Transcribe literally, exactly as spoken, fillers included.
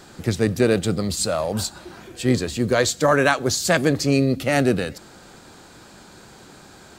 because they did it to themselves. Jesus, you guys started out with seventeen candidates.